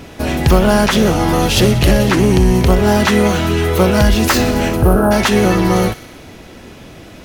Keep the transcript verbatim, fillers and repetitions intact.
Bọ́lájí ọmọ ṣe kẹ́mi, Bọ́lájí wá, Bọ́lájí tí, Bọ́lájí ọmọ.